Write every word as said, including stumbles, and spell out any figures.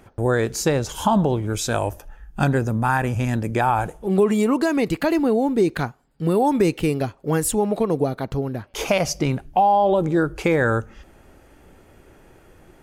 where it says, humble yourself under the mighty hand of God. Ng'olunyiri lugambe nti kale mwewombeeka mwewombeekenga wansi w'omukono gwa Katonda. Casting all of your care